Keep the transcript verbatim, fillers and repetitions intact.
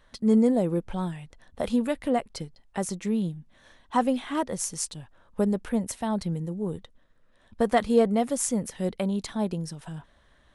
Ninilo replied that he recollected as a dream having had a sister when the prince found him in the wood, but that he had never since heard any tidings of her.